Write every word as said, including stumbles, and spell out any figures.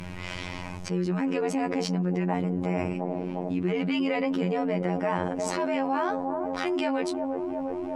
자, 요즘 환경을 생각하시는 분들 많은데 이 웰빙이라는 개념에다가 사회와 환경을